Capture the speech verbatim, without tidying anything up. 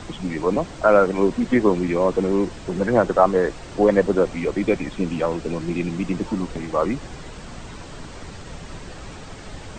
ရှိတယ်ပေါ့နော်အဲ့ဒါကျွန်တော်တို့ပြည်ပြည်ပုံပြီးတော့ကျွန်တော်တို့မနေ့ကတည်းကမဲ့ပွဲနဲ့ပတ်သက်ပြီးတော့ပြည်သက်တွေအဆင်ပြေအောင်ကျွန်တော်မီဒီမီဒီတစ်ခုလုပ်ခဲ့ပါပြီ